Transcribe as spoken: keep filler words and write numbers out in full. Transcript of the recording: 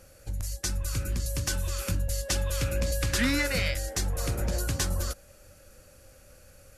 디 엔 에이